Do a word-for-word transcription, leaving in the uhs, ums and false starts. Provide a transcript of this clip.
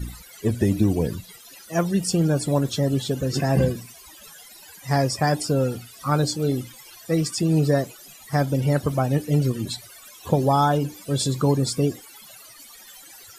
if they do win. Every team that's won a championship has had a has had to honestly face teams that have been hampered by injuries. Kawhi versus Golden State.